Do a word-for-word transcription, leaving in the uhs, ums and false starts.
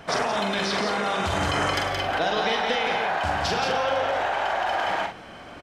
On this ground, that'll get there. Joe